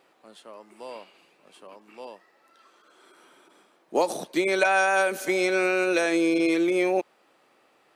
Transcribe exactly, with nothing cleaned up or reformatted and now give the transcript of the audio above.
واختلاف الليل